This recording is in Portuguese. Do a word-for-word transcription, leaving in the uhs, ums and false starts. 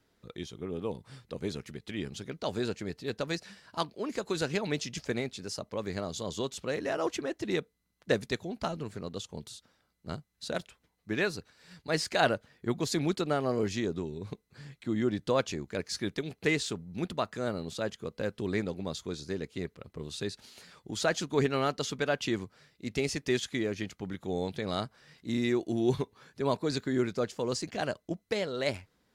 Isso, não, talvez altimetria, não sei o que, talvez altimetria, talvez... A única coisa realmente diferente dessa prova em relação às outras para ele era a altimetria. Deve ter contado no final das contas, né? Certo? Beleza? Mas, cara, eu gostei muito da analogia do que o Yuri Totti, o cara que escreveu, tem um texto muito bacana no site, que eu até estou lendo algumas coisas dele aqui para vocês. O site do Corrida No Nada está super ativo. E tem esse texto que a gente publicou ontem lá. E o, tem uma coisa que o Yuri Totti falou assim, cara, o Pelé